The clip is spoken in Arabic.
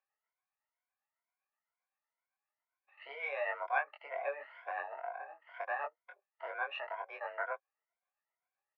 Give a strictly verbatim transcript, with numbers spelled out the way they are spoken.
في مطاعم كتير قوي في في دهب، في الممشى تحديدا. جربت